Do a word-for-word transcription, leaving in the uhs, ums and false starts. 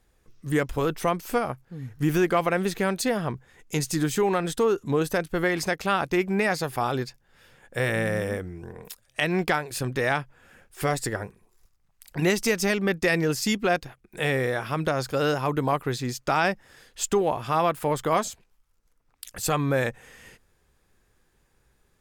Vi har prøvet Trump før. Mm. Vi ved godt, hvordan vi skal håndtere ham. Institutionerne stod, modstandsbevægelsen er klar, det er ikke nær så farligt. Øh, anden gang, som det er første gang. Næste, jeg talte med Daniel Ziblatt, øh, ham der har skrevet How Democracies Die, stor Harvard-forsker også, som... Øh,